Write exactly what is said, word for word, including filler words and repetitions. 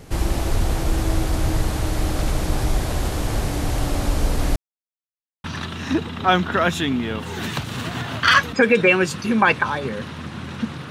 I'm crushing you. Took a damage to my tire.